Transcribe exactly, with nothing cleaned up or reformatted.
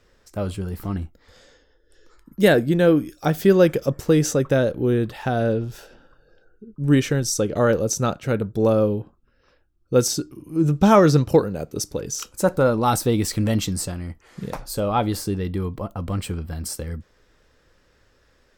that was really funny. Yeah, you know, I feel like a place like that would have reassurance. Like, all right, let's not try to blow. Let's. The power is important at this place. It's at the Las Vegas Convention Center. Yeah. So obviously they do a, bu- a bunch of events there.